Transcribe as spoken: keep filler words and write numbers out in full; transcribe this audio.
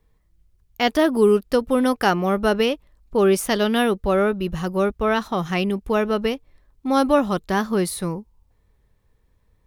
এটা গুৰুত্বপূৰ্ণ কামৰ বাবে পৰিচালনাৰ ওপৰৰ বিভাগৰ পৰা সহায় নোপোৱাৰ বাবে মই বৰ হতাশ হৈছোঁ।